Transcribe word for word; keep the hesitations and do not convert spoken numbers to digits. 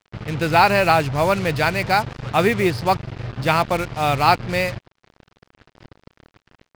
इंतज़ार है राजभवन में जाने का। अभी भी इस वक्त जहां पर रात में